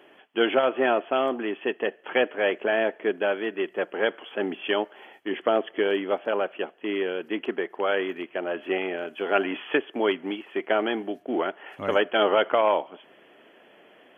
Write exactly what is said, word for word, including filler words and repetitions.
de jaser ensemble et c'était très, très clair que David était prêt pour sa mission et je pense qu'il va faire la fierté euh, des Québécois et des Canadiens euh, durant les six mois et demi. C'est quand même beaucoup, hein? Ouais. Ça va être un record.